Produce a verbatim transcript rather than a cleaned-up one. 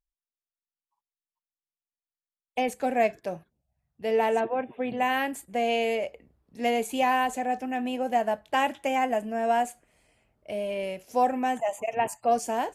Es correcto. De la labor freelance, de, le decía hace rato un amigo, de adaptarte a las nuevas eh, formas de hacer las cosas.